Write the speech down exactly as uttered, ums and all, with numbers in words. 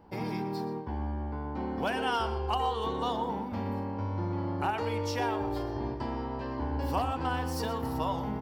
When I'm all alone, I reach out for my cell phone.